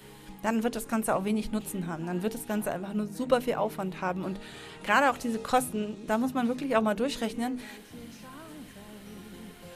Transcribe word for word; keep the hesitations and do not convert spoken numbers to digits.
dann wird das Ganze auch wenig Nutzen haben. Dann wird das Ganze einfach nur super viel Aufwand haben. Und gerade auch diese Kosten, da muss man wirklich auch mal durchrechnen.